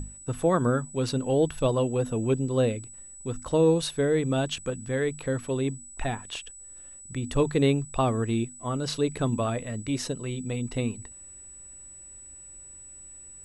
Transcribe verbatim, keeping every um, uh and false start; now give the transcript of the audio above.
The former was an old fellow with a wooden leg, with clothes very much but very carefully patched, betokening poverty, honestly come by and decently maintained.